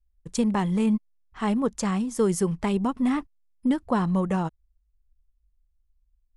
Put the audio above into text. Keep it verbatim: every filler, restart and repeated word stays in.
trên bàn lên, hái một trái rồi dùng tay bóp nát, nước quả màu đỏ